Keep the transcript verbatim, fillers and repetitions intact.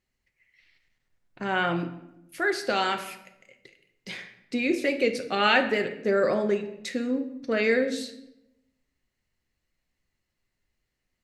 Um, first off, do you think it's odd that there are only two players